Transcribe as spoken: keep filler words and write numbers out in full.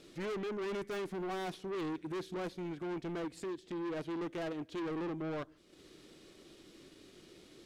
If you remember anything from last week, this lesson is going to make sense to you as we look at it into a little more